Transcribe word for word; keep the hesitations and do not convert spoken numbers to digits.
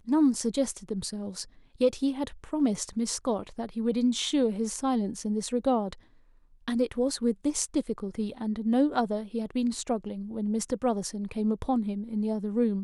None suggested themselves, yet he had promised Miss Scott that he would ensure his silence in this regard, and it was with this difficulty and no other he had been struggling when Mister Brotherson came upon him in the other room.